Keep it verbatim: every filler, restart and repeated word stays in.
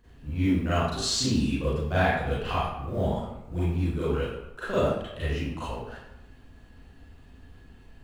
You not to see but the back of the top one when you go to cut, as you call it.